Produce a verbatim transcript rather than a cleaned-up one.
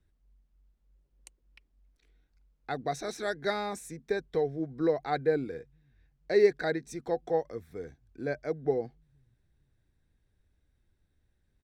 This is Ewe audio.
Agbasasra gã si te tɔʋu blɔ aɖe le eye kaɖiti kɔkɔ eve le egbɔ.